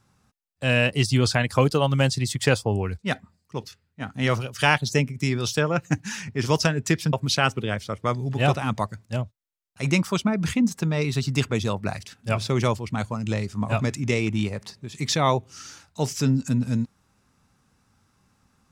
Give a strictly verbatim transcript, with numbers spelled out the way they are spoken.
uh, is die waarschijnlijk groter dan de mensen die succesvol worden. Ja, klopt. Ja. En jouw vraag is denk ik die je wil stellen, is wat zijn de tips en of mijn SaaS-bedrijf start? Hoe moet ik ja. dat aanpakken? Ja. Ik denk volgens mij begint het ermee is dat je dicht bij jezelf blijft. Ja. Dat is sowieso volgens mij gewoon in het leven, maar ja. ook met ideeën die je hebt. Dus ik zou altijd een, een, een